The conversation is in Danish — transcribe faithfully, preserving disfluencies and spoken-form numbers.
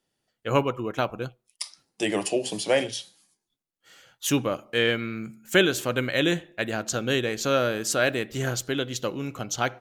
Jeg håber, du er klar på det. Det kan du tro, som sædvanligt. Super. Øhm, fælles for dem alle, at jeg har taget med i dag, så, så er det, at de her spillere, de står uden kontrakt